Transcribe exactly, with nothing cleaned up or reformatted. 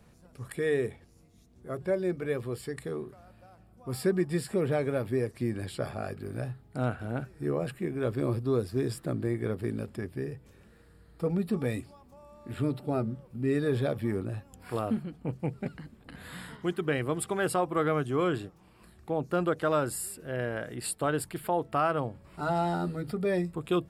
Porque eu até lembrei a você que eu... Você me disse que eu já gravei aqui nessa rádio, né? Aham. Eu acho que gravei umas duas vezes, também gravei na T V. Estou muito bem. Junto com a Miriam, já viu, né? Claro. Muito bem, vamos começar o programa de hoje contando aquelas é, histórias que faltaram. Ah, muito bem. Porque o